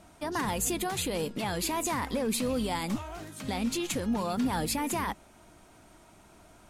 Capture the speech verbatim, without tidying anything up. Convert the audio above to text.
德玛卸妆水秒杀价六十欧元，兰芝唇膜秒杀价